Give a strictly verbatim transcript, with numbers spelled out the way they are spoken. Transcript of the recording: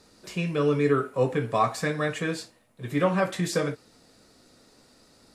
seventeen millimeter open box end wrenches, and if you don't have two seventeen